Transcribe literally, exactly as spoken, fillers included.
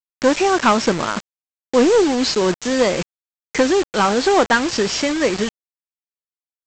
隔天要考什么啊？我一无所知诶。可是老实说，我当时心里就